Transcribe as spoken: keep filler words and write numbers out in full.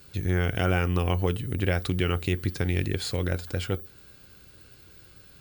elánnal, hogy, hogy rá tudjanak építeni egyéb szolgáltatásokat.